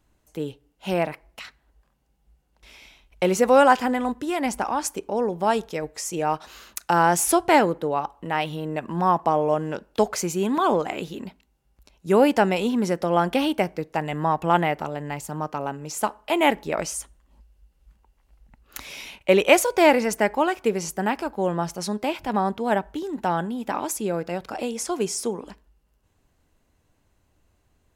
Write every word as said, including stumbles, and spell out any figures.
herkkä. Eli se voi olla, että hänellä on pienestä asti ollut vaikeuksia ää, sopeutua näihin maapallon toksisiin malleihin, joita me ihmiset ollaan kehitetty tänne maaplaneetalle näissä matalammissa energioissa. Eli esoteerisesta ja kollektiivisesta näkökulmasta sun tehtävä on tuoda pintaan niitä asioita, jotka ei sovi sulle.